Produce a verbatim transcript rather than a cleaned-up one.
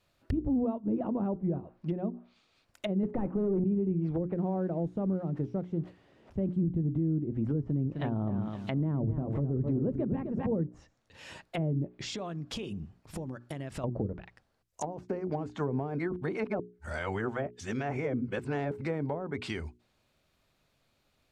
People who help me, I'm going to help you out, you know? And this guy clearly needed it. He's working hard all summer on construction. Thank you to the dude if he's listening. Um, um, and now, without further ado, let's get back to sports. And Sean King, former N F L quarterback. Allstate wants to remind you, we're back in my game barbecue.